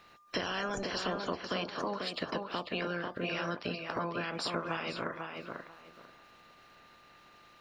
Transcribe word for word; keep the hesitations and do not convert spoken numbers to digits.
The island has also played host to the popular reality program Survivor.